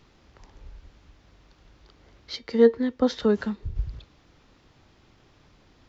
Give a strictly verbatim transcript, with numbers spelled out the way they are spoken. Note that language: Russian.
секретная постройка